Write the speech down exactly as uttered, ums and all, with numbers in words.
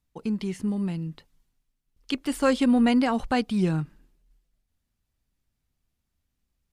in diesem Moment. Gibt es solche Momente auch bei dir?